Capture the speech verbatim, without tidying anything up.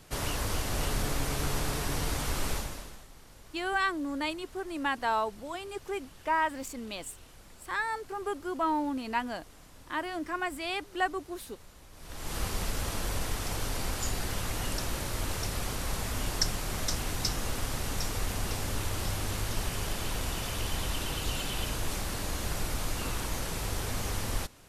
बेयो आं नुनायनिफोरनि मादाव बयनिख्रुइ गाज्रिसिन मेस। सानफ्रोमबो गोबाव नेनाङो, आरो ओंखामआ जेब्लाबो गुसु।